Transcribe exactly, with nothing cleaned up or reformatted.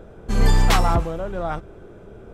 Tá lá, mano, olha lá.